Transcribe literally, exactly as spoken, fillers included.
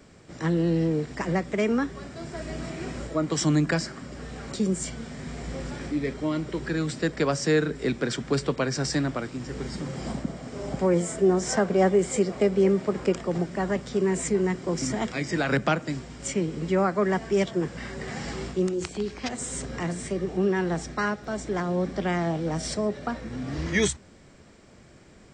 Al, a la crema. ¿Cuántos son en casa? quince. ¿Y de cuánto cree usted que va a ser el presupuesto para esa cena para quince personas? Pues no sabría decirte bien porque como cada quien hace una cosa. Ahí se la reparten. Sí, yo hago la pierna y mis hijas hacen una las papas, la otra la sopa. ¿Y usted?